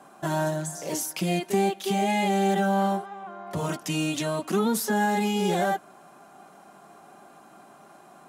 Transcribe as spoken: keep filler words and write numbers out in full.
Es que te quiero, por ti yo cruzaría